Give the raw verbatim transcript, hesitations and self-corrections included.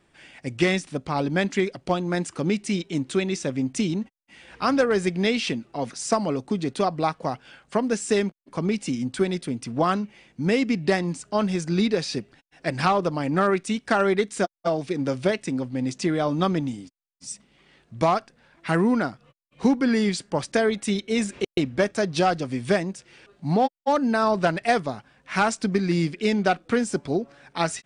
against the Parliamentary Appointments Committee in twenty seventeen and the resignation of Samuel Okudzeto-Ablakwa from the same committee in twenty twenty-one may be dents on his leadership and how the minority carried itself in the vetting of ministerial nominees. But Haruna, who believes posterity is a better judge of events, more now than ever has to believe in that principle as